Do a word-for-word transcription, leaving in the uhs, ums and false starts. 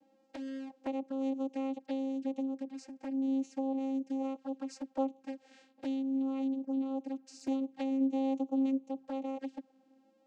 Para poder votar, eh, yo tengo que presentar mi identidad o pasaporte. Eh, no hay ninguna otra opción eh, de documento para